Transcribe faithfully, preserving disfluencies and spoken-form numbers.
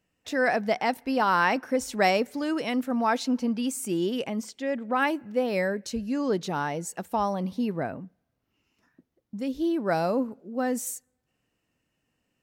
of the F B I, Chris Wray, flew in from Washington, D C and stood right there to eulogize a fallen hero. The hero was